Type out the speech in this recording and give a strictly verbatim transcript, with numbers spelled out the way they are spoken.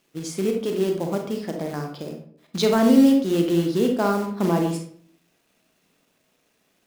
یہ صحت کے لیے بہت ہی خطرناک ہے۔ جوانی میں کیے گئے یہ کام ہماری